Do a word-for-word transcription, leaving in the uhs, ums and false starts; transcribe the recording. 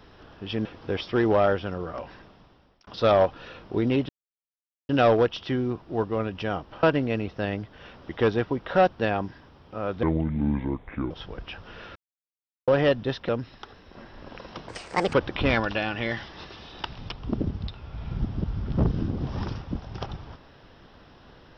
As you know, there's three wires in a row. So we need to know which two we're going to jump. Cutting anything, because if we cut them, uh, then we lose our kill switch. Go ahead, disc them. Let me put the camera down here.